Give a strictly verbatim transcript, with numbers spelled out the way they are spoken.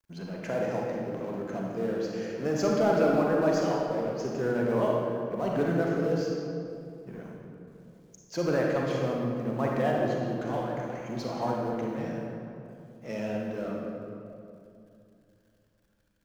And I try to help people to overcome theirs. And then sometimes I wonder myself, like I sit there and I go, oh, am I good enough for this? You know. Some of that comes from, you know, my dad was a blue collar guy. He was a hard-working man. And um,